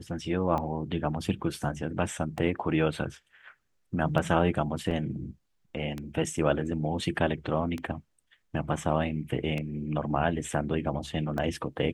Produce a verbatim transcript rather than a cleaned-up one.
pues han sido bajo, digamos, circunstancias bastante curiosas. Me ha pasado, digamos, en, en festivales de música electrónica, me ha pasado en, fe- en normal, estando, digamos, en una discoteca